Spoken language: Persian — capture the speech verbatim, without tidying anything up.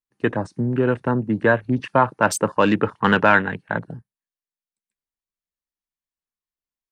که تصمیم گرفتم دیگر هیچ وقت دست خالی به خانه برنگردم.